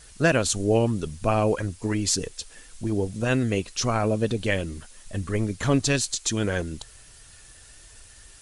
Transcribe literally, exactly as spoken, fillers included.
Let us warm the bow and grease it. We will then make trial of it again, and bring the contest to an end.